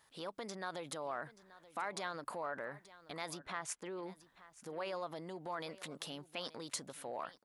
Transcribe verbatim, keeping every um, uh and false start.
He opened another door, far down the corridor, and as he passed through, the wail of a newborn infant came faintly to the fore.